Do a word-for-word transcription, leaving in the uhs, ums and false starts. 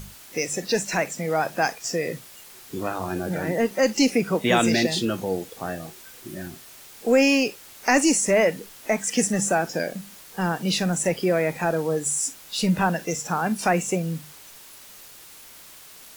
this. It just takes me right back to wow, I know, you know a, a difficult the position. The unmentionable player. Yeah. We, as you said, ex-Kisuno Sato, uh, Nishonoseki Oyakata was Shimpan at this time, facing